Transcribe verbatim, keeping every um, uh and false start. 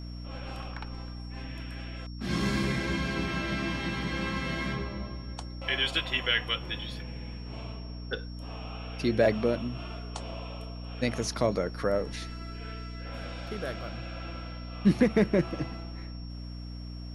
Hey, there's the teabag button. Did you see? Teabag button. I think that's called a crouch. Teabag button.